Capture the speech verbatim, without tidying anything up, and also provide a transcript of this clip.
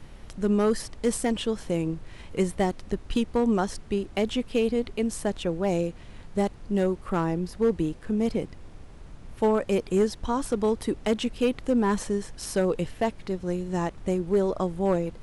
The most essential thing is that the people must be educated in such a way that no crimes will be committed. For it is possible to educate the masses so effectively that they will avoid